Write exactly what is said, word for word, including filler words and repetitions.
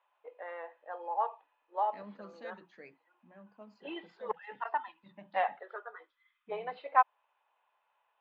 é, é Lopes, Lopes. É um conservatory. Não é um conservatory. Isso, exatamente. É, exatamente. E aí nós ficávamos